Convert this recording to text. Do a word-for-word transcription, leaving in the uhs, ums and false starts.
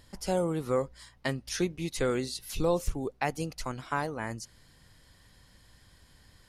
The Water River and tributaries flow through Addington Highlands.